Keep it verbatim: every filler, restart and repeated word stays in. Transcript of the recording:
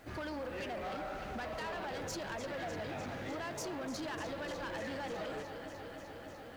குழு உறுப்பினர்கள், வட்டார வளர்ச்சி அலுவலர்கள், ஊராட்சி ஒன்றிய அலுவலக அதிகாரிகள்